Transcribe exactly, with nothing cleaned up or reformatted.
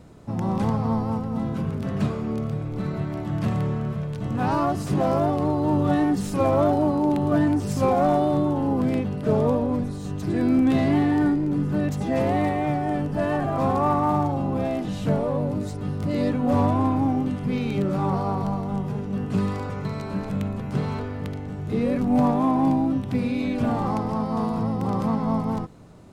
Now slow and slow and slow it goes to mend the tear that always shows it won't be long. It won't be long.